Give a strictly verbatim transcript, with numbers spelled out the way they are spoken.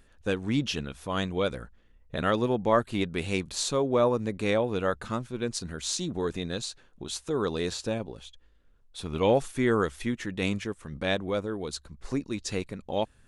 that region of fine weather, and our little barkie had behaved so well in the gale that our confidence in her seaworthiness was thoroughly established, so that all fear of future danger from bad weather was completely taken off.